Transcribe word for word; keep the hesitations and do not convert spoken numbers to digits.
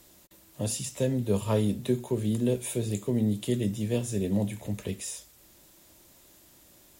Un système de rails Decauville faisait communiquer les divers éléments du complexe.